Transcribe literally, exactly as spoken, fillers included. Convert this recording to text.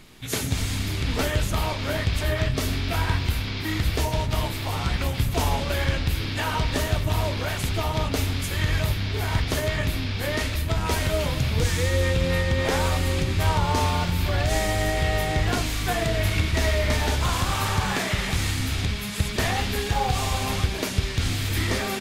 Resurrected back before the final falling. Now never rest until I can make my own way. I'm not afraid of fading. I stand alone. Fear